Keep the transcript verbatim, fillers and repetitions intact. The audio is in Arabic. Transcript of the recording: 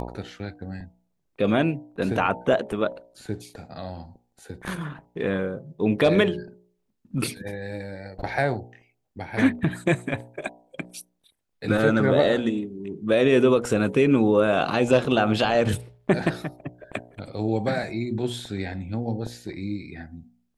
اكتر شوية كمان. كمان ده انت ست عتقت بقى. ستة اه ستة. آه، ومكمل. آه آه بحاول بحاول. ده انا الفكرة بقى. بقالي بقالي يا دوبك سنتين وعايز اخلع مش عارف. هو بقى ايه، بص يعني هو بس ايه يعني،